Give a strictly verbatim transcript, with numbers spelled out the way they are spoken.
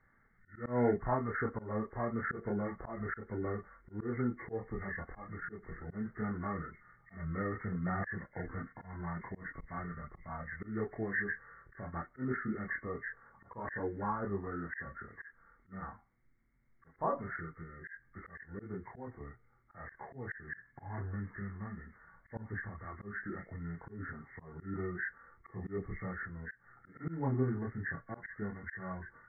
Yo, partnership alert, partnership alert, partnership alert. Living Corporate has a partnership with LinkedIn Learning, an American massive open online course provider that provides video courses taught by industry experts across a wide array of subjects. Now, the partnership is because Living Corporate has courses on LinkedIn Learning focused on diversity, equity, and inclusion for leaders, career professionals, and anyone really looking to upskill themselves